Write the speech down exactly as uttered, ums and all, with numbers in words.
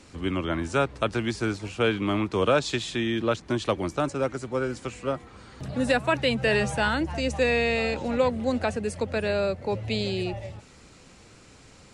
Bine organizat, ar trebui să se desfășoare în mai multe orașe și îl așteptăm și la Constanța, dacă se poate desfășura. Bună ziua, foarte interesant, este un loc bun ca să descopere copii